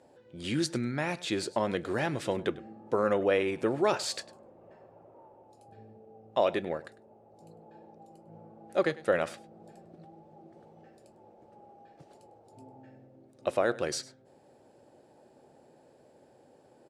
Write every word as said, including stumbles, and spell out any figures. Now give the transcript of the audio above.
Use the matches on the gramophone to burn away the rust. Oh, it didn't work. Okay, fair enough. A fireplace.